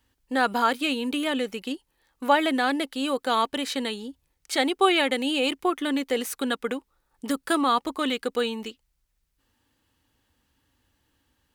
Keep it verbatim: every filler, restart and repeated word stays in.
నా భార్య ఇండియాలో దిగి, వాళ్ళ నాన్నకి ఒక ఆపరేషన్ అయ్యి, చనిపోయాడని ఎయిర్పోర్ట్లోనే తెలుసుకున్నప్పుడు దుఃఖం ఆపుకోలేకపోయింది.